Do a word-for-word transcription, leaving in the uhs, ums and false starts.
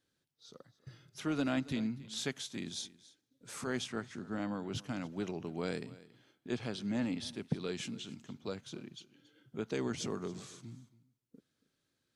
Sorry. Through the nineteen sixties, phrase structure grammar was kind of whittled away. It has many stipulations and complexities, but they were sort of